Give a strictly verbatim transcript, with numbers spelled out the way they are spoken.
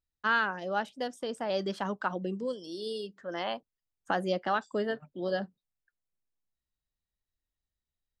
Ah, eu acho que deve ser isso aí, deixar o carro bem bonito, né? Fazer aquela coisa toda.